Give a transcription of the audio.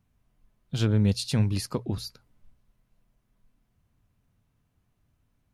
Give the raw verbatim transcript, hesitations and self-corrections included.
Żeby mieć cię blisko ust.